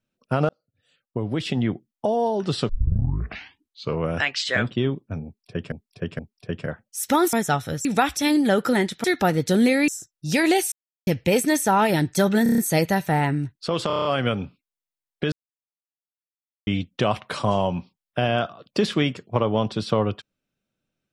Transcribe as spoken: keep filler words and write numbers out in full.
Anna, we're wishing you all the success. So uh, thanks, Joe. Thank you, and take care. Take care. Take care. Sponsor's Office, Rattown Local Enterprise by the Dunlearys. You're listening to Business Eye on Dublin South F M. So Simon, business dot com. Uh, this week, what I want to sort of